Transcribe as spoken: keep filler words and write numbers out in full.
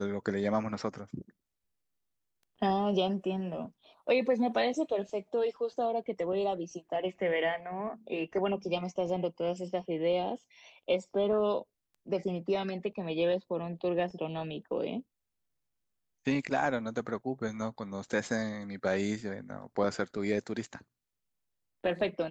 lo que le llamamos nosotros. Ah, ya entiendo. Oye, pues me parece perfecto y justo ahora que te voy a ir a visitar este verano, eh, qué bueno que ya me estás dando todas estas ideas. Espero definitivamente que me lleves por un tour gastronómico, ¿eh? Sí, claro, no te preocupes, ¿no? Cuando estés en mi país, yo, no, puedo ser tu guía de turista. Perfecto.